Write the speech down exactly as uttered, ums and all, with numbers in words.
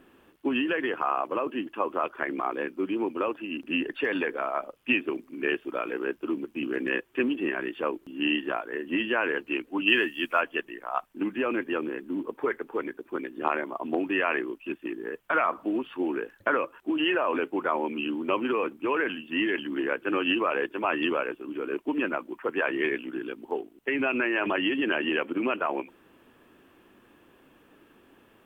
ကိုကြီးလိုက်တဲ့ဟာဘယ်လောက်ထိထောက်ထားခိုင်မာလဲသူဒီမို့ဘယ်လောက်ထိဒီအချက်လက်ကပြည့်စုံလဲဆိုတာလည်းပဲသူတို့မသိပဲနဲ့သင်မိထင်ရတွေလျှောက်ရေးကြတယ်ရေးကြတဲ့အပြင်ကိုရေးတဲ့ရေးသားချက်တွေဟာလူတစ်ယောက်နဲ့တစ်ယောက်နဲ့လူအဖွဲ့တစ်ဖွဲ့နဲ့တစ်ဖွဲ့နဲ့ကြားထဲမှာအမုန်းတရားတွေကိုဖြစ်စေတယ်အဲ့ဒါပိုးဆိုးတယ်အဲ့တော့ကိုရေးတာကိုလည်းကိုတောင်းဝမယူဘူးနောက်ပြီးတော့ပြောတဲ့လူရေးတဲ့လူတွေကကျွန်တော်ရေးပါတယ်ကျွန်မရေးပါတယ်ဆိုပြီးတော့လေကိုမျက်နှာကိုထွက်ပြရေးတဲ့လူတွေလည်းမဟုတ်ဘူးအိမ်သားနိုင်ငံမှာရေးချင်တာရေးတာဘယ်သူမှတောင်းဝ